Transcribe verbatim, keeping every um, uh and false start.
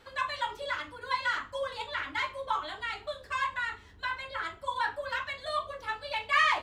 มึงต้องไปลงที่หลานกูด้วยล่ะกูเลี้ยงหลานได้กูบอกแล้วไงมึงคลอดมามาเป็นหลานกูอ่ะกูรับเป็นลูกกูทำก็ยังได้